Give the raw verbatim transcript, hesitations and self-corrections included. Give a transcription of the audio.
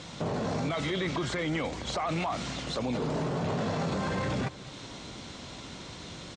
Naglilingkod sa inyo saan man sa mundo.